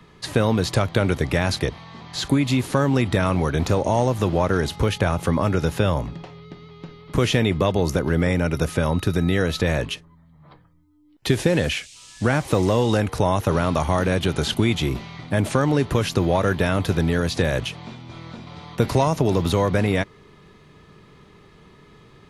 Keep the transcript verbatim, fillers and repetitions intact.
Film is tucked under the gasket. Squeegee firmly downward until all of the water is pushed out from under the film. Push any bubbles that remain under the film to the nearest edge. To finish, wrap the low lint cloth around the hard edge of the squeegee and firmly push the water down to the nearest edge. The cloth will absorb any